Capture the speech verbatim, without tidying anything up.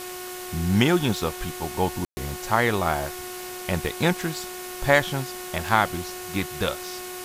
Millions of people go through their entire lives, and their interests, passions, and hobbies get dust.